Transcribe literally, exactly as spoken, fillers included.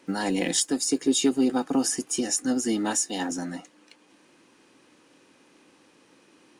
знали, что все ключевые вопросы тесно взаимосвязаны.